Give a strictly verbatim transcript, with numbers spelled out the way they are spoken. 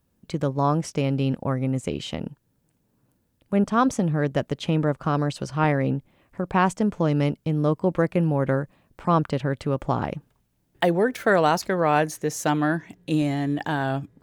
to the long-standing organization. When Thompson heard that the Chamber of Commerce was hiring, her past employment in local brick and mortar prompted her to apply. I worked for Alaska Rods this summer in uh,